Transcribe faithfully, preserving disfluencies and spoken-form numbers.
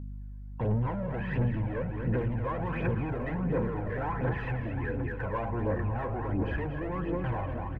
El nom d'Assíria derivava segurament de l'Eufrat d'Assíria, que va governar durant segles a l'Àfrica.